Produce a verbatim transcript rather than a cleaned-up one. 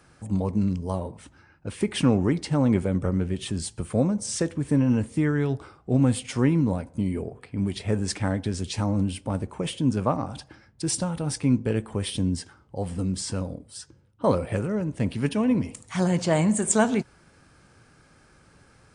Modern Love, a fictional retelling of Abramovich's performance set within an ethereal, almost dreamlike New York, in which Heather's characters are challenged by the questions of art to start asking better questions of themselves. Hello, Heather, and thank you for joining me. Hello, James. It's lovely.